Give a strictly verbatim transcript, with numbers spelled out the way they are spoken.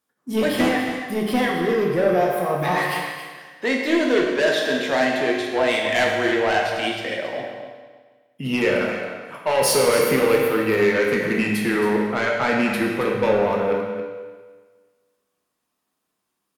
You like, can't you can't really go that far back. They do their best in trying to explain every last detail. Yeah. Also, I feel like for Ye, I think we need to I, I need to put a bow on it.